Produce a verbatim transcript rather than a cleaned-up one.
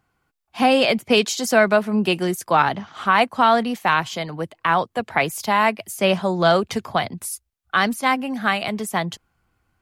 Hey, it's Paige DeSorbo from Giggly Squad. High quality fashion without the price tag. Say hello to Quince. I'm snagging high-end essentials